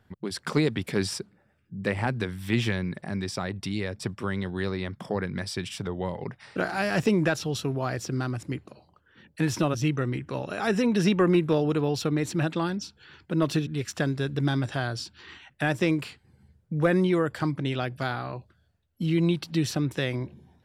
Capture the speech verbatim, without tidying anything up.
was clear because they had the vision and this idea to bring a really important message to the world. But I, I think that's also why it's a mammoth meatball. And it's not a zebra meatball. I think the zebra meatball would have also made some headlines, but not to the extent that the mammoth has. And I think when you're a company like Vow, you need to do something